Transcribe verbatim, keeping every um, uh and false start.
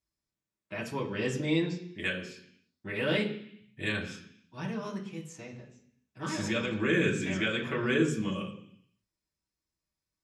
That's what Riz means? Yes. Really? Yes. Why do all the kids say this? He's got the Riz. He's got the charisma.